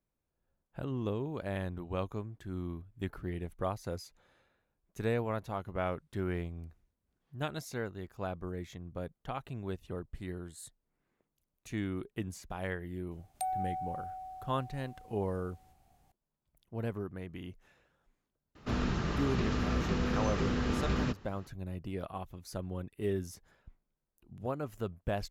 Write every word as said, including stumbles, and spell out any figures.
Hello and welcome to The Creative Process. Today I want to talk about doing not necessarily a collaboration, but talking with your peers to inspire you to make more content or whatever it may be. Doing your passion, however, sometimes bouncing an idea off of someone is one of the best